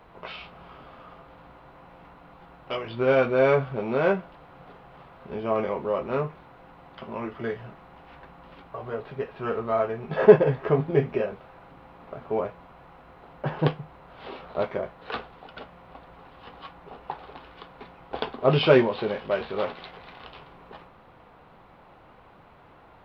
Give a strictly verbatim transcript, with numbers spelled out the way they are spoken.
Damage there, there, and there. He's eyeing it up right now. And hopefully I'll be able to get through it without him coming again. Back away. Okay. I'll just show you what's in it, basically.